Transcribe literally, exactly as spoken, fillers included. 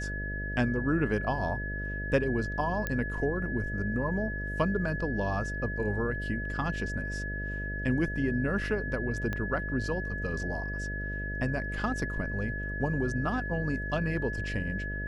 and the root of it all, that it was all in accord with the normal, fundamental laws of overacute consciousness, and with the inertia that was the direct result of those laws, and that consequently one was not only unable to change,